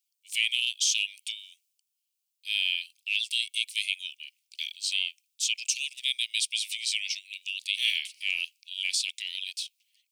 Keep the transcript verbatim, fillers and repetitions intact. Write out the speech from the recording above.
venner, som du øh, aldrig ikke vil hænge ud med. Ja, så, så du tror på den der med specifikke situationer, hvor det ikke er ladsiggørligt.